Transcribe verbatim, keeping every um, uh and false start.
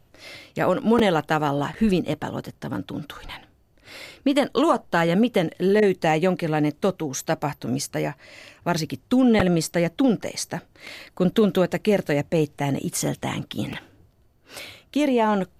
ja on monella tavalla hyvin epäluotettavan tuntuinen. Miten luottaa ja miten löytää jonkinlainen totuus tapahtumista ja varsinkin tunnelmista ja tunteista, kun tuntuu, että kertoja peittää ne itseltäänkin. Kirja on